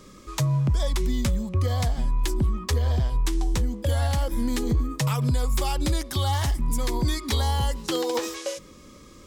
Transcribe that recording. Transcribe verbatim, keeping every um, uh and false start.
Baby, you get, you get, you get me. I'll never neglect, no neglect, oh.